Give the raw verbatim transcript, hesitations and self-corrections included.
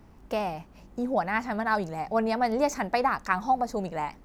แกอีหัวหน้าฉันมันเอาอีกแล้ววันนี้มันเรียกฉันไปด่ากลางห้องประชุมอีกแล้ว